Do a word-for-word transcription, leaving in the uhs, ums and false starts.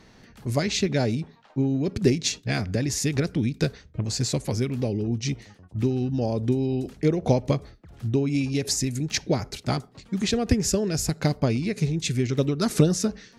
vai chegar aí o update, né, a D L C gratuita, para você só fazer o download do modo Eurocopa do I E F C vinte e quatro, tá? E o que chama atenção nessa capa aí é que a gente vê o jogador da França